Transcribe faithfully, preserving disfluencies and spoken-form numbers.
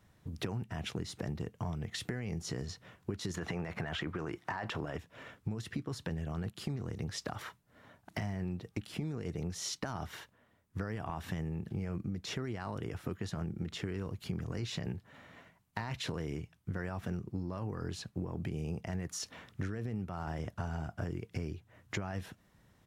don't actually spend it on experiences, which is the thing that can actually really add to life. Most people spend it on accumulating stuff. And accumulating stuff, very often, you know, materiality, a focus on material accumulation, actually very often lowers well-being, and it's driven by uh, a, a drive